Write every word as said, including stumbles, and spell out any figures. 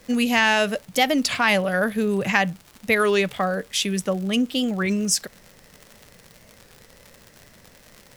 We have Devin Tyler, who had Barely Apart. She was the linking rings.